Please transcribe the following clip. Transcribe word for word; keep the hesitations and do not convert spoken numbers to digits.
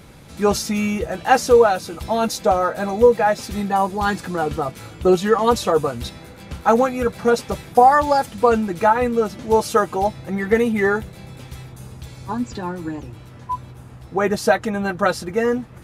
you'll see an S O S, an OnStar, and a little guy sitting down with lines coming out of his mouth. Those are your OnStar buttons. I want you to press the far left button, the guy in the little circle, and you're going to hear OnStar ready. Wait a second and then press it again.